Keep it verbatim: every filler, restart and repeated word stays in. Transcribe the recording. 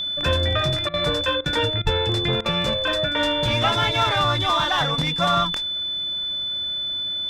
Iga manyoro nyo ala rumiko.